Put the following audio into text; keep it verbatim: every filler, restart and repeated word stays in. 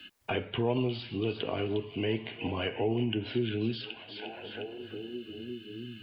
I promised that I would make my own decisions